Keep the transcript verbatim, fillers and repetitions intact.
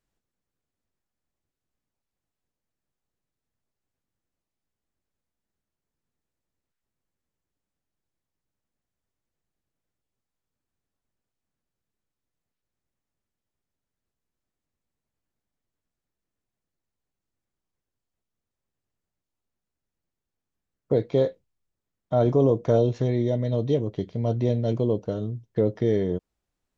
Pues que algo local sería menos diez porque es que más bien algo local creo que